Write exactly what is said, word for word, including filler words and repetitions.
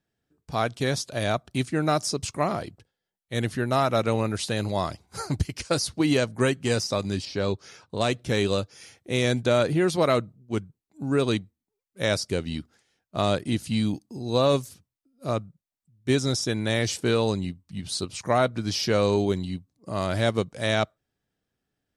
podcast app if you're not subscribed. And if you're not, I don't understand why, because we have great guests on this show like Kayla. And uh, here's what I would really ask of you. Uh, if you love uh, business in Nashville and you, you subscribe to the show and you uh, have an app